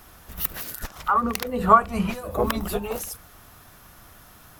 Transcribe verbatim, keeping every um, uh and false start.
Aber nun bin ich heute hier, um ihn zunächst